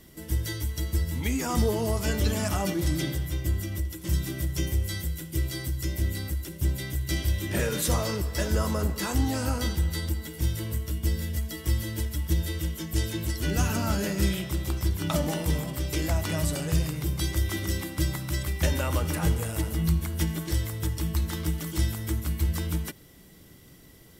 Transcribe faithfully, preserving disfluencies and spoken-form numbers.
Mi amor, vendré a mí. El sol en la montaña, la haré, amor, y la casaré en la montaña.